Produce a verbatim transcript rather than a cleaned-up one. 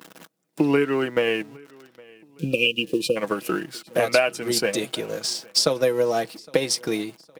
literally made ninety percent of her threes. And that's, that's insane. Ridiculous. So they were like, basically,